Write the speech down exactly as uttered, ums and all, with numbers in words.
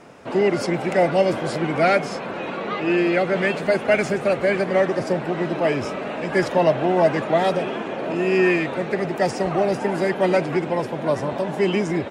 Futuros, significa novas possibilidades e, obviamente, faz parte dessa estratégia da melhor educação pública do país. Tem que ter escola boa, adequada e, quando tem uma educação boa, nós temos aí qualidade de vida para a nossa população. Estamos felizes